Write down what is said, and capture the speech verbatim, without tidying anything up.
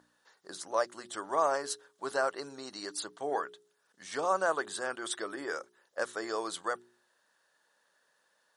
is likely to rise without immediate support. Jean-Alexandre Scalia, F A O's rep